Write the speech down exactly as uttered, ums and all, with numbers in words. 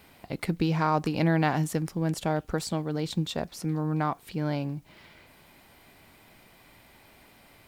It could be how the internet has influenced our personal relationships and we're not feeling